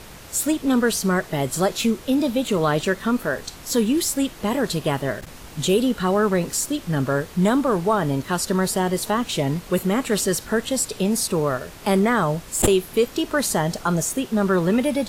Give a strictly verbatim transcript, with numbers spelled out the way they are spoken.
Sleep Number smart beds let you individualize your comfort, so you sleep better together. J D Power ranks Sleep Number number one in customer satisfaction with mattresses purchased in-store. And now, save fifty percent on the Sleep Number limited